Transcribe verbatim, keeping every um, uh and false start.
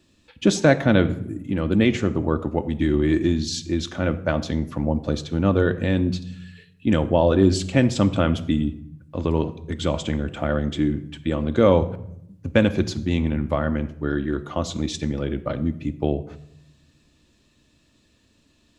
Just that kind of, you know, the nature of the work of what we do is is kind of bouncing from one place to another. And, you know, while it is can sometimes be a little exhausting or tiring to to be on the go, the benefits of being in an environment where you're constantly stimulated by new people,